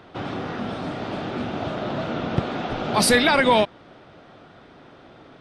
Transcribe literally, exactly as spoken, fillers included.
Pase largo.